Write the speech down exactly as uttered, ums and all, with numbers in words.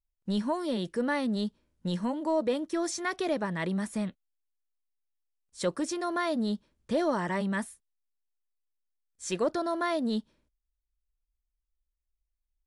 日本へ行く前に日本語を勉強しなければなりません。食事の前に手を洗います。仕事の前に